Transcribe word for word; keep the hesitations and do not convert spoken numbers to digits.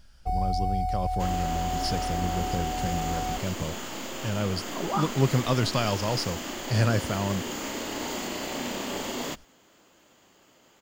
When I was living in California in ninety-six, I moved up there to train in Reiki Kempo. And I was oh, wow. l- looking at other styles also. And I found